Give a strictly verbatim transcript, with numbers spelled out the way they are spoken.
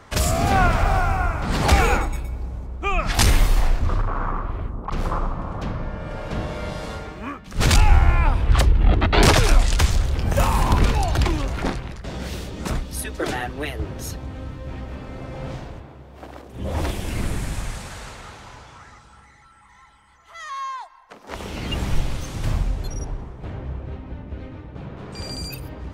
Superman wins.